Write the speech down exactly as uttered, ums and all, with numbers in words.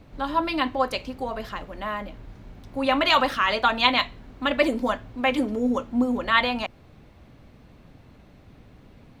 แล้วถ้าไม่งั้นโปรเจกต์ที่กูเอาไปขายหัวหน้าเนี่ยกูยังไม่ได้เอาไปขายเลยตอนนี้เนี่ยมันไปถึงหัวไปถึงมือหัวมือหัวหน้าได้ไง